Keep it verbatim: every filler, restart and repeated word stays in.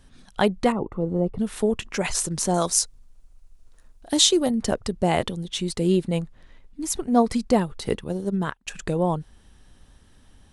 I doubt whether they can afford to dress themselves." As she went up to bed on the Tuesday evening, Miss Macnulty doubted whether the match would go on.